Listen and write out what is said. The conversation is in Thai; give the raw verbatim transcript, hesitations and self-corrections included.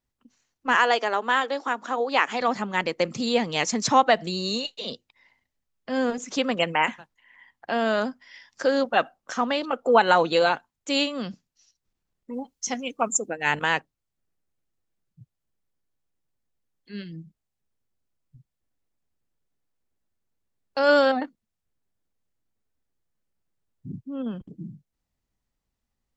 มาอะไรกับเรามากด้วยความเขาอยากให้เราทำงานเด็ดเต็มที่อย่างเงี้ยฉันชอบแบบนี้เออคิดเหมือนกันไหมเออคือแบบเขาไม่มากวนเราเยอะจริงฉันมีความสุขกับงานมากอืมเอออืม